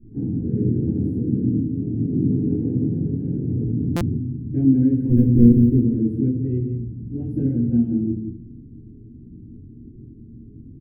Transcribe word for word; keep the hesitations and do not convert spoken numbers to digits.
Hail Mary, full of grace, the Lord is with thee. Blessed art thou